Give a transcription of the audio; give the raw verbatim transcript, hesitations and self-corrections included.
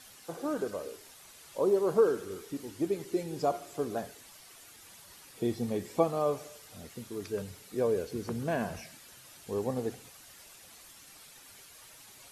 I've heard about it. Oh, you ever heard of people giving things up for Lent? Occasionally made fun of. I think it was in, oh yes, it was in MASH, where one of the